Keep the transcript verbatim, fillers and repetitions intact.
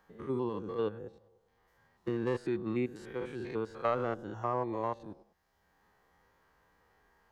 unless you believe the scriptures go further, then how are you also